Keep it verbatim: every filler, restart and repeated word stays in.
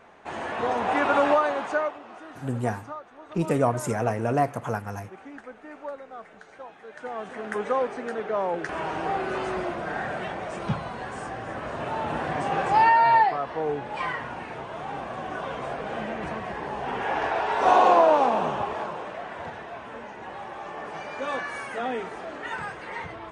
หนึ่งอย่างที่จะยอมเสียอะไรแล้วแลกกับพลังอะไร